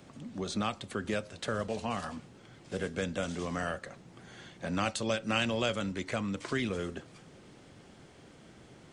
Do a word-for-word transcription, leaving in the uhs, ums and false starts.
was not to forget the terrible harm that had been done to America, and not to let nine eleven become the prelude